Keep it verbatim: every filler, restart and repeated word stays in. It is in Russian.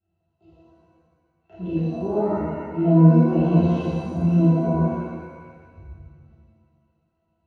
Прикол для настоящих мужиков.